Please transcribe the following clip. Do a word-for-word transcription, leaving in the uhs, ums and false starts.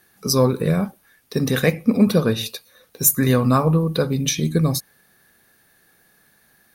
soll er den direkten Unterricht des Leonardo da Vinci genossen.